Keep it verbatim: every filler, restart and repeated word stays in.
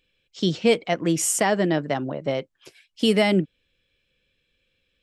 He hit at least seven of them with it. He then